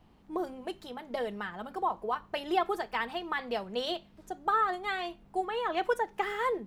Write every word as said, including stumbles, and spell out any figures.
มึงเมื่อกี้มันเดินมาแล้วมันก็บอกกูว่าไปเรียกผู้จัดการให้มันเดี๋ยวนี้จะบ้าหรือไงกูไม่อยากเรียกผู้จัดการ